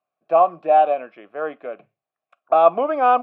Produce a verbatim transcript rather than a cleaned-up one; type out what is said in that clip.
Dumb dad energy. Very good. Uh, moving on,